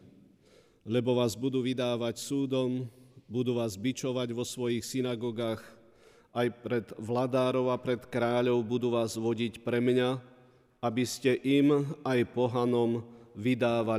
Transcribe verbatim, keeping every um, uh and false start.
Lebo vás budú vydávať súdom, budú vás bičovať vo svojich synagogách, aj pred vladárov a pred kráľov budú vás vodiť pre mňa, aby ste im aj pohanom vydávali